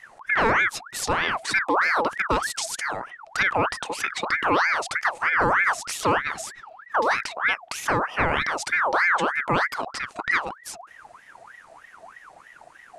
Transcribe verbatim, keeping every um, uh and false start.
Slaves world of the best story. Devote to such a harassed, harassed slaves. What went so harassed and wild with the records of the palace.